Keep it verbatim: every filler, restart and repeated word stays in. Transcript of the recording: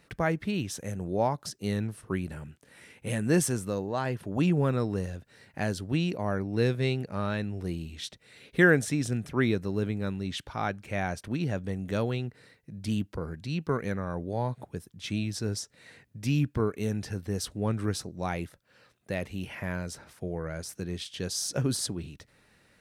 by peace and walks in freedom. And this is the life we want to live as we are living unleashed. Here in season three of the Living Unleashed podcast, we have been going deeper, deeper in our walk with Jesus, deeper into this wondrous life that he has for us that is just so sweet.